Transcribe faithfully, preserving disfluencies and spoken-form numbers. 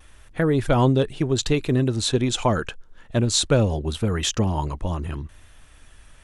Harry found that he was taken into the city's heart, and a spell was very strong upon him.